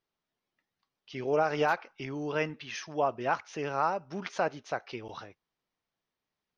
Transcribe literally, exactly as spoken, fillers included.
Kirolariak euren pisua behartzera bultza ditzake horrek.